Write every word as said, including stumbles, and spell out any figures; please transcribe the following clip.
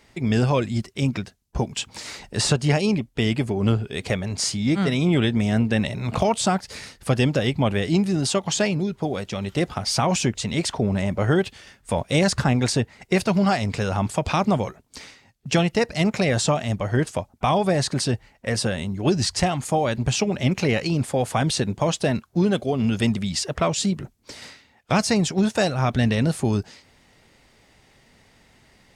medhold i et enkelt punkt. Så de har egentlig begge vundet, kan man sige. Ikke? Den ene jo lidt mere end den anden. Kort sagt, for dem, der ikke måtte være indvidet, så går sagen ud på, at Johnny Depp har sagsøgt sin ekskone Amber Heard for æreskrænkelse, efter hun har anklaget ham for partnervold. Johnny Depp anklager så Amber Heard for bagvaskelse, altså en juridisk term for, at en person anklager en for at fremsætte en påstand, uden at grunden nødvendigvis er plausibel. Retssagens udfald har blandt andet fået